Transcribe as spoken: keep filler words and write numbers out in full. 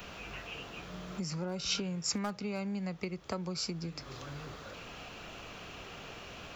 извращенец, смотри, амина перед тобой сидит.